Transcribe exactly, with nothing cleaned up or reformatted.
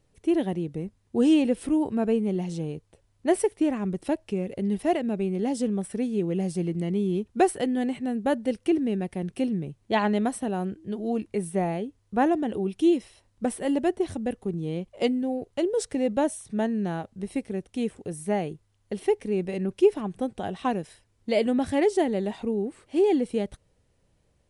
كتير غريبة، وهي الفروق ما بين اللهجات. ناس كتير عم بتفكر إنه الفرق ما بين اللهجة المصرية واللهجة اللبنانية بس إنه نحن نبدل كلمة مكان كلمة، يعني مثلا نقول إزاي بلا ما نقول كيف. بس اللي بدي أخبركن إياه إنه المشكلة بس منا بفكرة كيف وإزاي، الفكرة بإنه كيف عم تنطق الحرف، لأنه مخارجها للحروف هي اللي فيها